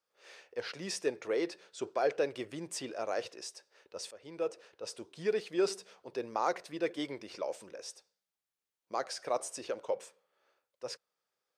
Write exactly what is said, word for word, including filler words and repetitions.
Erschließ den Trade, sobald dein Gewinnziel erreicht ist. Das verhindert, dass du gierig wirst und den Markt wieder gegen dich laufen lässt. Max kratzt sich am Kopf. Das